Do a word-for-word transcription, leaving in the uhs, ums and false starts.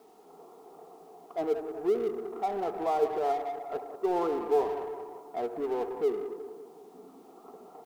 And it reads kind of like a, a storybook, as you will see.